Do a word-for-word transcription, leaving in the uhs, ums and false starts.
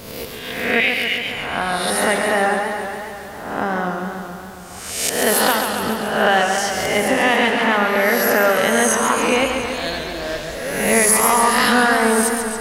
Um, it's like the, um, the stuff, but it's an advent calendar, so in this pocket, there's all kinds